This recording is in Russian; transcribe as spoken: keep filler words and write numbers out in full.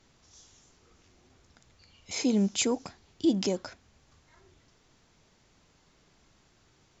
фильм чук и гек